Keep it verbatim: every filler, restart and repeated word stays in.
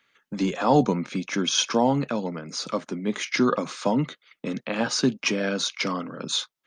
The album features strong elements of the mixture of funk and acid jazz genres.